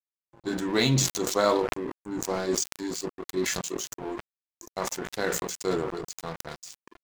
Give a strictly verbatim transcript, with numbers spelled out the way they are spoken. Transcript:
the, the range developer revised this application source code after careful study of its contents.